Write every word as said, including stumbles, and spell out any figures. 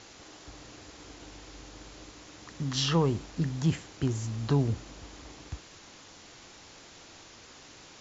джой иди в пизду